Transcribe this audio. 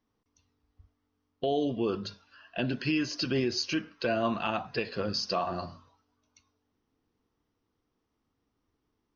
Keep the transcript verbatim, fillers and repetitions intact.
All wood, and appears to be a stripped-down Art Deco style.